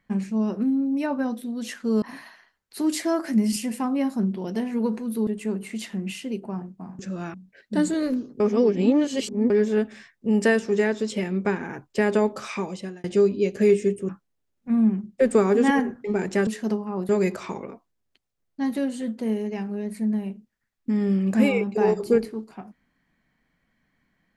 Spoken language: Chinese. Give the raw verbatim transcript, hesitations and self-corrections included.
想说，嗯，要不要租车？租车肯定是方便很多，但是如果不租，就只有去城市里逛一逛。车啊，但嗯，是有时候我觉得应试行就是你在暑假之前把驾照考下来，就也可以去租。嗯，最主要就是那你把驾车的话，我照给考了。那就是得两个月之内，嗯，可以嗯，把 就 G 就 two 考。